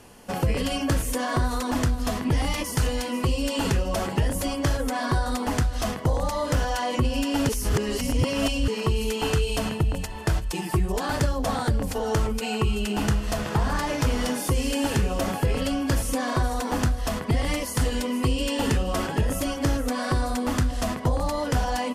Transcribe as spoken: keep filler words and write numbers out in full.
Feeling the sound next to me, you're dancing around. All I need is to see if you are the one for me. I can see you're feeling the sound next to me, you're dancing around. All I